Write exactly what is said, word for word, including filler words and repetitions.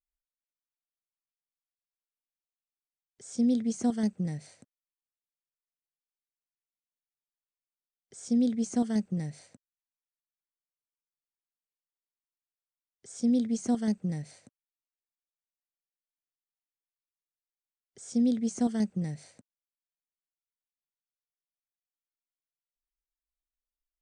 six mille huit cent vingt-neuf. six mille huit cent vingt-neuf. six mille huit cent vingt-neuf. six mille huit cent vingt-neuf.